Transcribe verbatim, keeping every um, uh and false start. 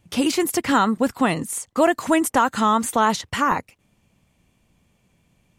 Occasions to come with Quince. Go to quince.com slash pack